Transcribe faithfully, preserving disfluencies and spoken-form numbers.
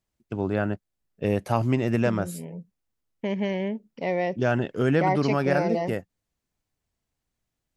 yani e, tahmin Hı edilemez. hı. Hı hı. Evet. Yani öyle bir duruma Gerçekten geldi öyle. ki